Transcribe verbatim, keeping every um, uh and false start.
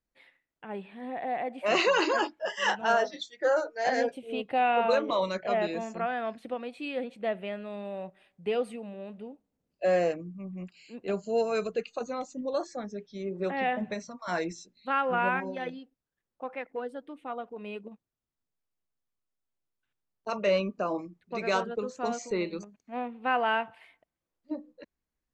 Ai, é, é- é difícil. É difícil. A Não, gente fica, a né, gente com um fica problemão na é, com um cabeça. problema, principalmente a gente devendo Deus e o mundo. É, uhum. Hum, Eu vou, eu vou ter que fazer umas simulações aqui, ver o que É, compensa mais. vá Eu lá e vou. aí qualquer coisa tu fala comigo. Tá bem, então. Qualquer Obrigado coisa tu pelos fala conselhos. comigo. Hum, vá lá.